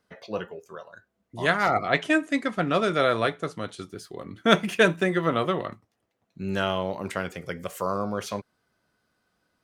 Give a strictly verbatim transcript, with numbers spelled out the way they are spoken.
political thriller. Honestly. Yeah, I can't think of another that I liked as much as this one. I can't think of another one. No, I'm trying to think like The Firm or something.